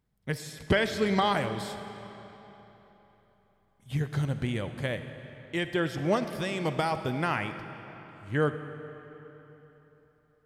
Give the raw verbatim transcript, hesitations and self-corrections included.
especially Miles, you're going to be okay. If there's one theme about the night, you're